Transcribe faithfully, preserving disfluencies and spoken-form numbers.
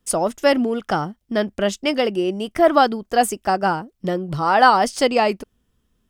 Software ಮೂಲ್ಕ ನನ್ ಪ್ರಶ್ನೆಗಳ್ಗೆ ನಿಖರ್ವಾದ್ ಉತ್ರ ಸಿಕ್ಕಾಗ ನಂಗ್ ಭಾಳ ಆಶ್ಚರ್ಯ ಆಯ್ತು.